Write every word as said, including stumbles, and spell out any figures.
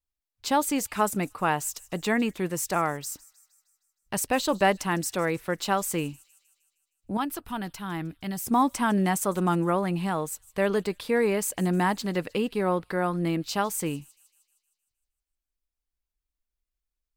Chelsea's Cosmic Quest, A Journey Through the Stars. A special bedtime story for Chelsea. Once upon a time, in a small town nestled among rolling hills, there lived a curious and imaginative eight-year-old girl named Chelsea.